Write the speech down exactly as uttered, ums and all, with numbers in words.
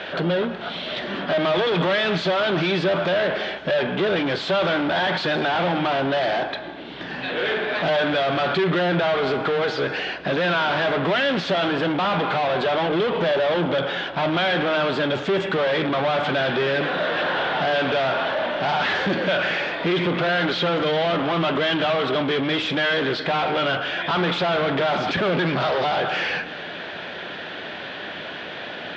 to me. And my little grandson, he's up there uh, getting a southern accent, and I don't mind that. And uh, my two granddaughters, of course. Uh, and then I have a grandson who's in Bible college. I don't look that old, but I married when I was in the fifth grade. My wife and I did. And uh, uh, he's preparing to serve the Lord. One of my granddaughters is going to be a missionary to Scotland. Uh, I'm excited what God's doing in my life.